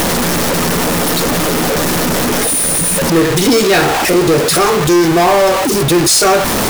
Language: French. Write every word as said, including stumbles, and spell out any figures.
Le bilan est de trente-deux morts et d'une centaine